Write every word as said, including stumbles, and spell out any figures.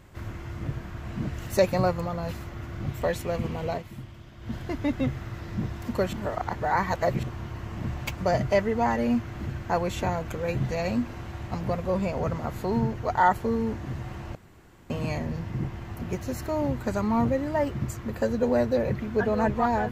Second love of my life. First love of my life. Of course, girl, I have that. But everybody, I wish y'all a great day. I'm going to go ahead and order my food, our food, and get to school because I'm already late because of the weather and people don't know how to drive.